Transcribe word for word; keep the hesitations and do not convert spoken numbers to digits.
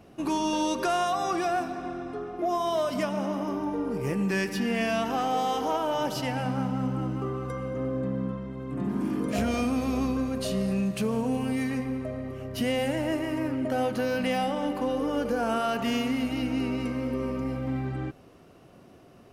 孤高原，我遥远的家乡，如今终于见到这辽阔大地。